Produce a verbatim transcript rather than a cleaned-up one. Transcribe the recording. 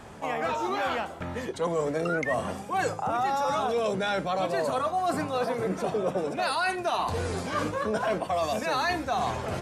야, 이거 진영이야. 정우 내 눈을 봐. 왜? 어째 저러고? 정우 날 바라봐. 어째 저러고만 생각하십니까? 네, 아닙니다. 날 바라봐. 네, 아닙니다.